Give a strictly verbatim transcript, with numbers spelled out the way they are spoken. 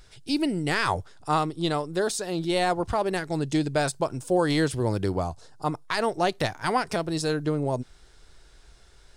Even now, um, you know, they're saying, yeah, we're probably not going to do the best, but in four years we're going to do well. Um, I don't like that. I want companies that are doing well